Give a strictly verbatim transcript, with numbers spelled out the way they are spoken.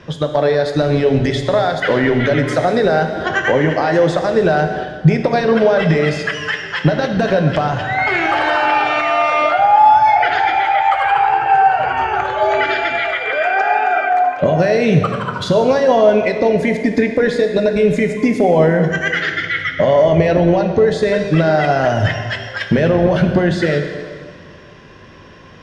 Tapos na parehas lang yung distrust o yung galit sa kanila o yung ayaw sa kanila, dito kay Romualdez, nadagdagan pa. Okay? So ngayon, itong fifty-three percent na naging fifty-four, oo, merong one percent na, merong one percent